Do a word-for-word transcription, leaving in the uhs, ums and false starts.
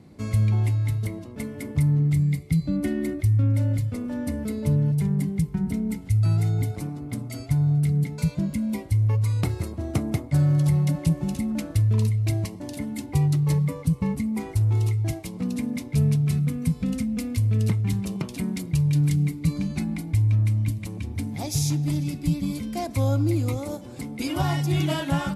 Ṣibiribiri kẹ́bọ̀ mi o, iwájú lọ́lọ́